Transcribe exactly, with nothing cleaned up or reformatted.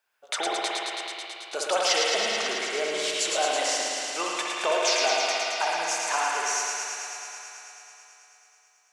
Tod. Das deutsche Unglück wäre nicht zu ermessen, wird Deutschland eines Tages